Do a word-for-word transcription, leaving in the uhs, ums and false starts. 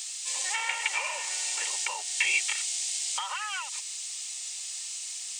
Little Bo Peep. Aha!